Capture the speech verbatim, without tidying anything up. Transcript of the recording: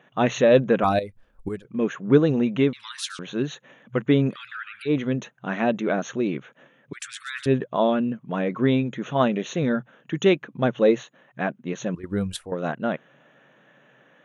I said that I would most willingly give my services, but being under an engagement, I had to ask leave, which was granted on my agreeing to find a singer to take my place at the assembly rooms for that night.